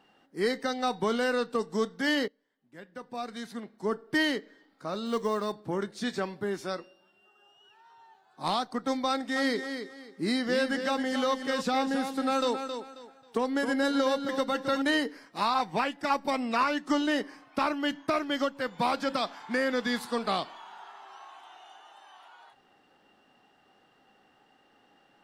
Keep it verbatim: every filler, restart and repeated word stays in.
ఏకంగా బొలేరోతో గుద్ది గెడ్డపారు తీసుకుని కొట్టి కళ్ళు కూడా పొడిచి చంపేశారు. ఆ కుటుంబానికి ఈ వేదిక మీ లోకేష్ హామీ ఇస్తున్నాడు, తొమ్మిది నెలలు ఓపిక పట్టండి, ఆ వైకాపా నాయకుల్ని తరిమి తరిమి కొట్టే బాధ్యత నేను తీసుకుంటా.